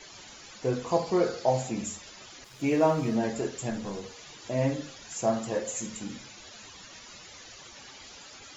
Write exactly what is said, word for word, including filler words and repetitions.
the corporate office, Geylang United Temple, and Suntec City.